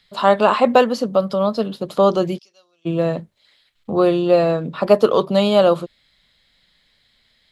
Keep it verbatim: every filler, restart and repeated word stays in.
اتحرك، لأ أحب ألبس البنطلونات الفضفاضة دي كده وال والحاجات القطنية لو في